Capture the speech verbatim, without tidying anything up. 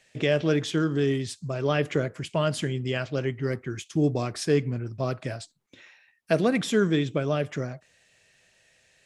athletic surveys by Lifetrack for sponsoring the Athletic Director's Toolbox segment of the podcast. Athletic surveys by Lifetrack